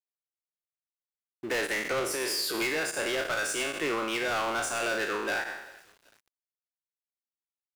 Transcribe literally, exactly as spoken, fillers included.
Desde entonces, su vida estaría para siempre unida a una sala de doblaje.